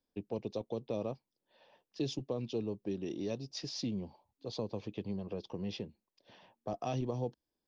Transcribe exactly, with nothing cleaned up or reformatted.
Ripoto tsa kotara tse supang tswelopele ya ditshisinyo tsa South African Human Rights Commission. Baahi ba ho